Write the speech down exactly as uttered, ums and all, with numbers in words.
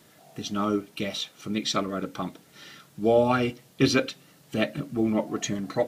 There's no gas from the accelerator pump. Why is it that it will not return properly?